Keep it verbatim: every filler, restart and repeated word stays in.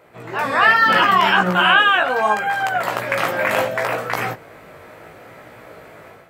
All right! I love it.